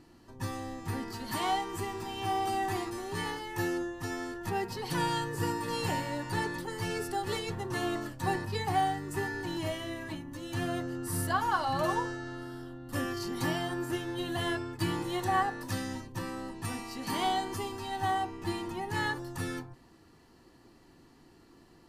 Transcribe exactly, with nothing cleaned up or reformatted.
Put your hands in the air, in the air. Put your hands in the air, but please don't leave them there. Put your hands in the air, in the air. So, put your hands in your lap, in your lap. Put your hands in your lap, in your lap.